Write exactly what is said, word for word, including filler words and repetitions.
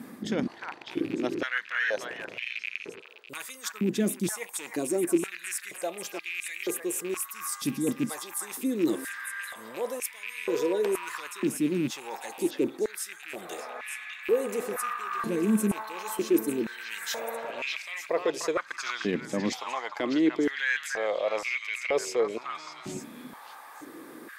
Че? На второй проезд. На финишном участке секции казанцы были близки к тому, чтобы наконец-то сместить с четвертой позиции финнов. Но до исполнения желания не хватило всего ничего, каких-то полсекунды. Но и дефицит перед украинцами тоже существенно был меньше. На втором проходе всегда потяжелее, потому что много камней появляется, разрытая трасса.